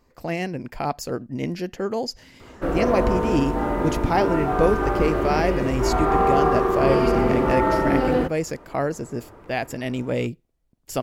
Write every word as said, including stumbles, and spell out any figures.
Clan and cops are Ninja Turtles. The N Y P D, which piloted both the K five and a stupid gun that fires a magnetic tracking device at cars as if that's in any way